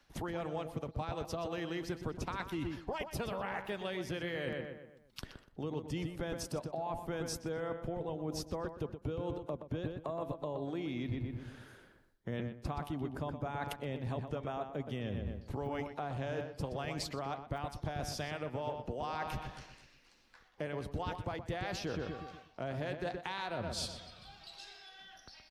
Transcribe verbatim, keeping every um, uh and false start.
Three on one for the Pilots. Ali leaves it for Taki. Right to the rack and lays it in. Little defense to offense there. Portland would start to build a bit of a lead. And Taki would come back and help them out again. Throwing ahead to Langstrot. Bounce past Sandoval. Block. And it was blocked by Dasher. Ahead to Adams.